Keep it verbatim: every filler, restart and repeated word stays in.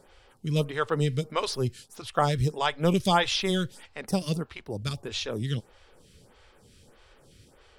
We love to hear from you, but mostly subscribe, hit like, notify, share, and tell other people about this show. You're going to